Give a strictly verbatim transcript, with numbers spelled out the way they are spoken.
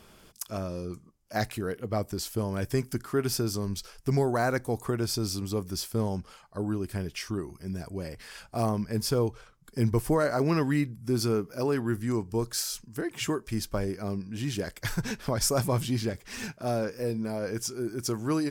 uh, accurate about this film. I think the criticisms, the more radical criticisms of this film are really kind of true in that way. Um, and so, and before I, I want to read, there's a L A Review of Books, very short piece by um, Zizek, by Slavoj Zizek, uh, and uh, it's it's a really